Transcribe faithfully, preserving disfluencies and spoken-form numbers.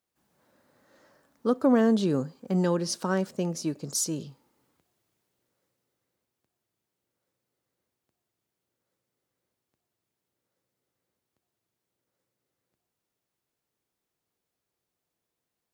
Look around you and notice five things you can see.